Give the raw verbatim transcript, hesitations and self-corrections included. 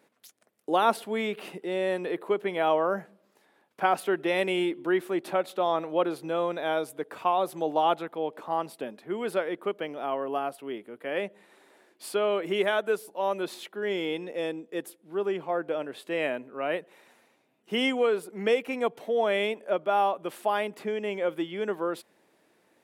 Last week in Equipping Hour, Pastor Danny briefly touched on what is known as the cosmological constant. Who was our Equipping Hour last week, okay? So he had this on the screen, and it's really hard to understand, right? He was making a point about the fine-tuning of the universe.